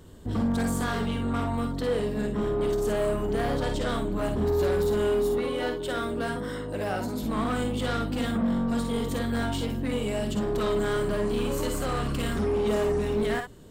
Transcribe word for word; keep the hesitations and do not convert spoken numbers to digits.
Czasami mam motywy, nie chcę uderzać ciągle. Chcę się rozwijać ciągle, razem z moim ziomkiem. Choć nie chcę nam się wbijać, to nadal nic jest okiem. Jakby nie